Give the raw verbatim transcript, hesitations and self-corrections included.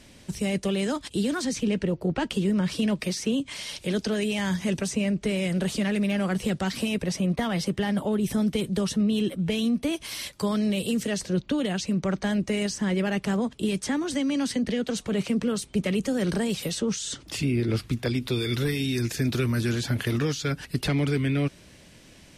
ciudad de Toledo, y yo no sé si le preocupa, que yo imagino que sí. El otro día el presidente regional Emiliano García Paje presentaba ese plan Horizonte dos mil veinte con infraestructuras importantes a llevar a cabo, y echamos de menos, entre otros, por ejemplo, Hospitalito del Rey, Jesús. Sí, el Hospitalito del Rey, el Centro de Mayores Ángel Rosa, echamos de menos